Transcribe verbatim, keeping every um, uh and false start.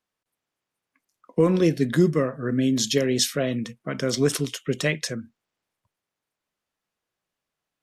Only the Goober remains Jerry's friend, but does little to protect him.